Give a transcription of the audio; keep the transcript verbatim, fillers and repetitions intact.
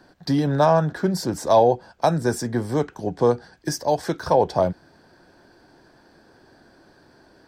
Die im nahen Künzelsau ansässige Wirth-Gruppe ist auch für Krautheim